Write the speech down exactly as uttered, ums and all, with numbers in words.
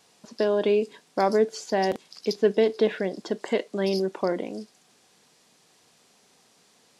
responsibility, Roberts said, "It's a bit different to pit lane reporting".